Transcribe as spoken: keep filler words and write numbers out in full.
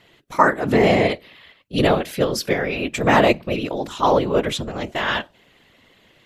part of it. You know, it feels very dramatic, maybe old Hollywood or something like that.